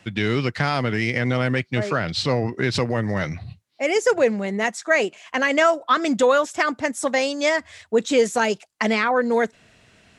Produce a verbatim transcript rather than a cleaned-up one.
to do, the comedy, and then I make new right. friends. So it's a win-win. It is a win-win. That's great. And I know I'm in Doylestown, Pennsylvania, which is like an hour north